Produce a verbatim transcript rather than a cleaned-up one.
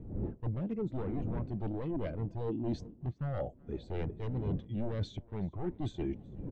But Madigan's lawyers want to delay that until at least the fall. They say an imminent U S Supreme Court decision